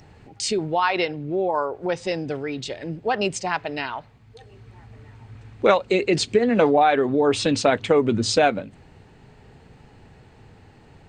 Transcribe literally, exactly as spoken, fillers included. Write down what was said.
to widen war within the region. What needs to happen now? Well, it, it's been in a wider war since October the seventh.